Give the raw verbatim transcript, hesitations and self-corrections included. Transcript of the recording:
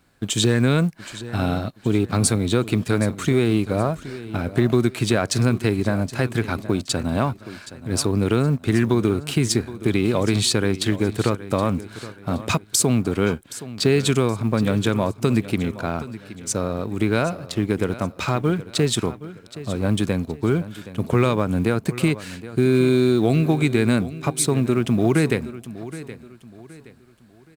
주제는 아, 우리 방송이죠. 김태현의 프리웨이가 아, 빌보드 퀴즈 아침 선택이라는 타이틀을 갖고 있잖아요. 그래서 오늘은 빌보드 퀴즈들이 어린 시절에 즐겨 들었던 아, 팝송들을 재즈로 한번 연주하면 어떤 느낌일까. 그래서 우리가 즐겨 들었던 팝을 재즈로 어, 연주된 곡을 좀 골라봤는데요. 특히 그 원곡이 되는 팝송들을 좀 오래된